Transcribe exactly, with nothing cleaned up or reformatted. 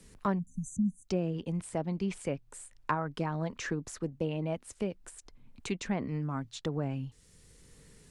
On Christmas Day in seventy-six, our gallant troops with bayonets fixed to Trenton marched away.